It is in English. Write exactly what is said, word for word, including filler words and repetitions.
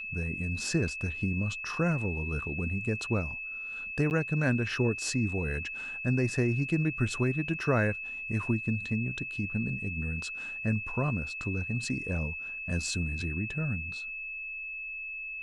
They insist that he must travel a little when he gets well. They recommend a short sea voyage, and they say he can be persuaded to try it if we continue to keep him in ignorance and promise to let him see El as soon as he returns.